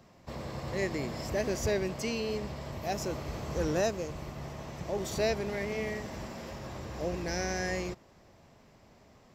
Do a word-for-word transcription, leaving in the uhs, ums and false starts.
Look at these. That's a seventeen. That's a eleven. oh seven right here. oh nine.